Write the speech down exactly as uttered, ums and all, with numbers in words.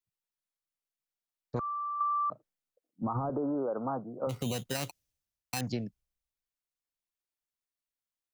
महादेवी वर्मा जी और सुभद्रा जी